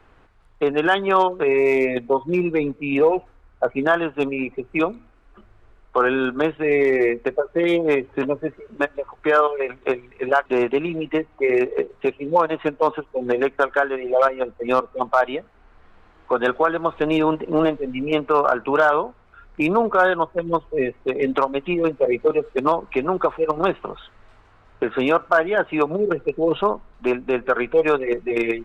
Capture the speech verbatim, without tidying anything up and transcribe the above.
En el año eh, dos mil veintidós, a finales de mi gestión, por el mes de, te pasé, este, no sé si me he copiado el, el, el acto de, de límites que se firmó en ese entonces con el exalcalde de Illabaña, el señor Juan Paria, con el cual hemos tenido un, un entendimiento alturado y nunca nos hemos este, entrometido en territorios que no que nunca fueron nuestros. El señor Paria ha sido muy respetuoso del, del territorio de, de,